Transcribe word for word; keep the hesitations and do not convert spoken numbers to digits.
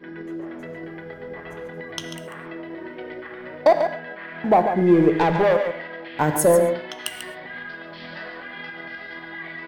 gbakwunyere abụọ atọ